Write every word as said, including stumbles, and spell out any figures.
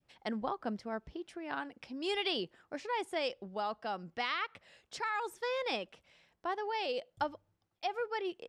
And welcome to our Patreon community, or should I say welcome back, Charles Vanek. By the way, of everybody,